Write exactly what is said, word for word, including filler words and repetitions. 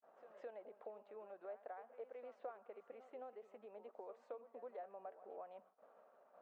dei punti uno, due e tre è previsto anche il ripristino dei sedimi di corso Guglielmo Marconi.